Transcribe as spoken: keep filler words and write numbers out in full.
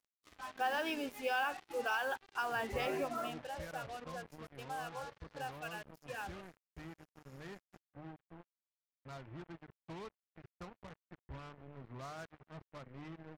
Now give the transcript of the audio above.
Cada divisió electoral elegeix un membre segons el sistema de vot preferencial. Na vida de todos que estão participando, nos lares, nas famílias,